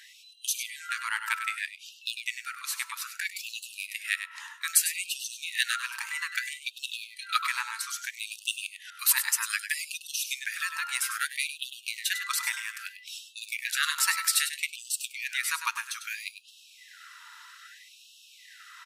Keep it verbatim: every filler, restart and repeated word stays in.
Decorate करती है, ईद पर उसके पसंद का गीत है। इन सारी चीज़ों में एनाबेल कहीं ना कहीं अकेला महसूस करने लगती है। उसे ऐसा लगता है कि कुछ दिन पहले तक ये सारा एक्सचेंज उसके लिए था, लेकिन अचानक से एक्सचेंज की न्यूज़ के बाद ये सब बदल चुका है।